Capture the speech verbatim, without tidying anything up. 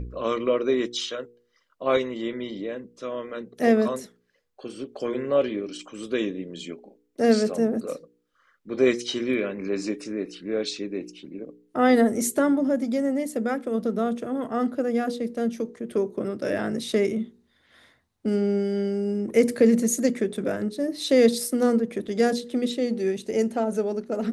ahırlarda yetişen, aynı yemi yiyen, tamamen evet. kokan kuzu, koyunlar yiyoruz. Kuzu da yediğimiz yok evet, İstanbul'da. Evet. Bu da etkiliyor yani, lezzeti de etkiliyor, her şeyi de etkiliyor. Aynen, İstanbul hadi gene neyse, belki o da daha çok, ama Ankara gerçekten çok kötü o konuda yani şey hmm, et kalitesi de kötü bence. Şey açısından da kötü. Gerçi kimi şey diyor işte, en taze balıklar